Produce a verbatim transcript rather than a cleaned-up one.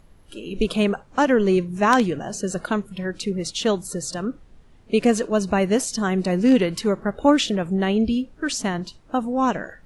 became utterly valueless as a comforter to his chilled system, because it was by this time diluted to a proportion of ninety percent of water.